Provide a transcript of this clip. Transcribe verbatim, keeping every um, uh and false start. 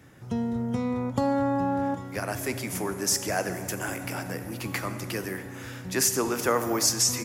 God, I thank you for this gathering tonight, God, that we can come together just to lift our voices to